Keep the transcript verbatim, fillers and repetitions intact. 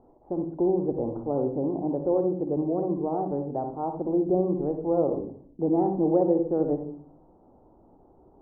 Some schools have been closing, and authorities have been warning drivers about possibly dangerous roads. The National Weather Service